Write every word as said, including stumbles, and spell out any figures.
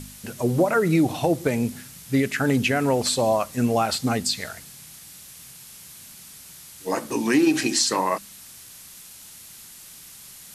What are you hoping the Attorney General saw in last night's hearing? Well, I believe he saw